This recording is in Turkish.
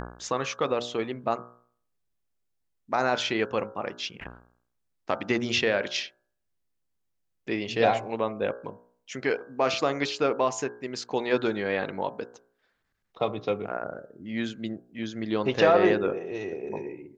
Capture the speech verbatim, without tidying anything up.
Sana şu kadar söyleyeyim, ben ben her şeyi yaparım para için ya. Tabii dediğin şey hariç. Dediğin şey hariç, Yani onu ben de yapmam. Çünkü başlangıçta bahsettiğimiz konuya dönüyor yani muhabbet. tabii tabii. Ee, yüz bin, yüz milyon Peki abi T L'ye de yapmam. e,